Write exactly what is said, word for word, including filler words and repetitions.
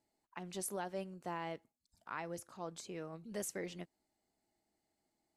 I'm just loving that I was called to this version of